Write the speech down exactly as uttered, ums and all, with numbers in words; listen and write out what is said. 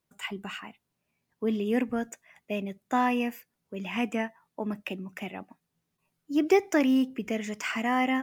سطح البحر، واللي يربط بين الطايف والهدى ومكة المكرمة. يبدأ الطريق بدرجة حرارة